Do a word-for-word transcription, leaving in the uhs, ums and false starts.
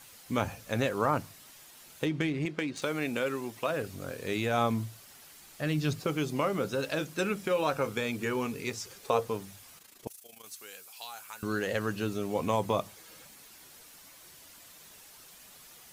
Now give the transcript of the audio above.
mate, and that run, he beat he beat so many notable players, mate. He um, and he just took his moments. It, it didn't feel like a Van Gerwen-esque type of performance where high hundred averages and whatnot, but